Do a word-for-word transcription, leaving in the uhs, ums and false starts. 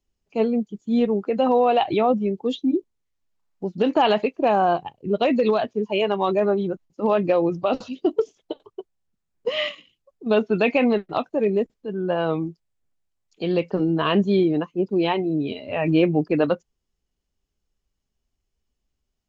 اتكلم كتير وكده، هو لا يقعد ينكشني. وفضلت على فكرة لغاية دلوقتي الحقيقة أنا معجبة بيه، بس هو اتجوز بقى خلاص. بس ده كان من أكتر الناس اللي اللي كان عندي من ناحيته يعني إعجاب وكده. بس